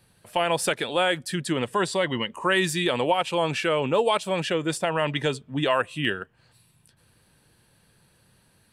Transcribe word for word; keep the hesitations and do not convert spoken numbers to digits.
Final second leg, two two in the first leg. We went crazy on the watch-along show. No watch-along show this time around because we are here.